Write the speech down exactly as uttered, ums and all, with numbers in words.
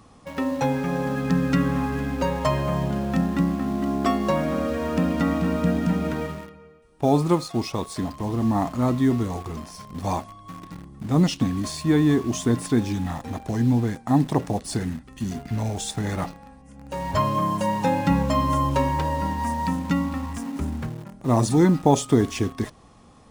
Pozdrav slušalcima programa Radio Beograd dva. Današnja emisija je usredsređena na pojmove antropocen i noosfera. Razvojem postojeće tehnologije